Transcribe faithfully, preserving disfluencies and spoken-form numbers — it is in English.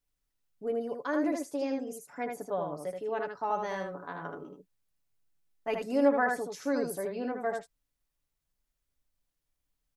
when you understand these principles, if you want to call them um, like universal truths or universal